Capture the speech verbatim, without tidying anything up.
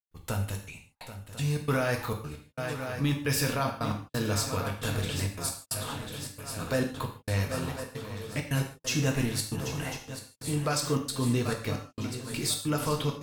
ottantadue, ottantadue. Eccoli, mentre serravano nella squadra per le la pelle colpevole e una cida per il sudore. Il basco nascondeva i capelli che sulla foto